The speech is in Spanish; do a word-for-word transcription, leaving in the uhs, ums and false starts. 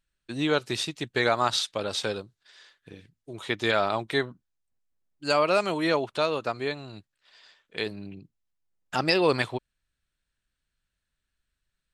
Liberty City pega más para ser eh, un G T A, aunque la verdad me hubiera gustado también en... A mí algo que me